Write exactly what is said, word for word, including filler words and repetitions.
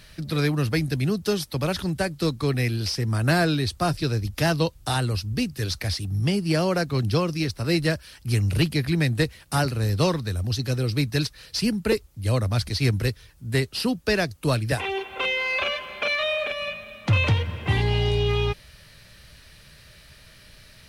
Dentro de unos veinte minutos tomarás contacto con el semanal espacio dedicado a los Beatles, casi media hora con Jordi Estadella y Enrique Climente alrededor de la música de los Beatles, siempre, y ahora más que siempre, de superactualidad.